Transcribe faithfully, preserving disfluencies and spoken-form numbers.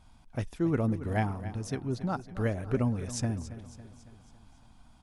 I threw it on the ground, as it was not bread, but only a sandwich.